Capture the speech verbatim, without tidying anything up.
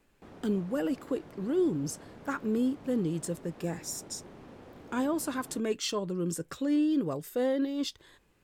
and well-equipped rooms that meet the needs of the guests. I also have to make sure the rooms are clean, well furnished,